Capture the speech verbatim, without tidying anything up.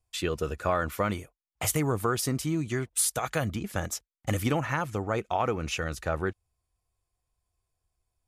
shield to the car in front of you. As they reverse into you, you're stuck on defense. And if you don't have the right auto insurance coverage,